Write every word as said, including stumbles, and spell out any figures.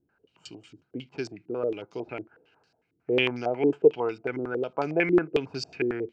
sus speeches y toda la cosa en agosto por el tema de la pandemia. Entonces, eh,